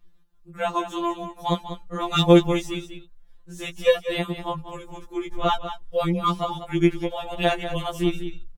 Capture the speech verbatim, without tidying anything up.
গ্ৰাহকজনৰ মুখখন ৰঙা হৈ পৰিছিল যেতিয়া তেওঁ ধন পৰিশোধ কৰি থোৱা অন্য সামগ্ৰীবিধ সময়মতে আহি পোৱা নাছিল